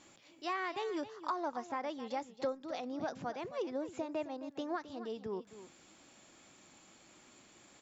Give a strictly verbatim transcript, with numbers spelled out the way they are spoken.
Yeah, then you all of a sudden you just don't do any work for them, or you don't send them anything, what can they do?